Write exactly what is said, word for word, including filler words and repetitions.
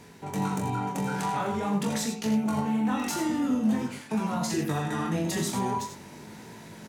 A young toxic came running up to me and asked if I wanted to sport.